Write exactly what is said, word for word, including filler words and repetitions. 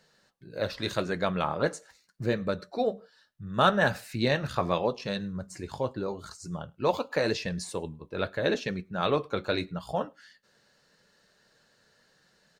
להשליך על זה גם לארץ, והם בדקו מה מאפיין חברות שהן מצליחות לאורך זמן. לא רק כאלה שהן שורדות, אלא כאלה שהן מתנהלות כלכלית נכון,